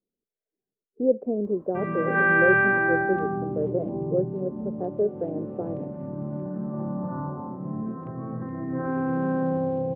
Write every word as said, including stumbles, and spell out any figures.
He obtained his doctorate in low temperature physics in Berlin, working with Professor Franz Simon.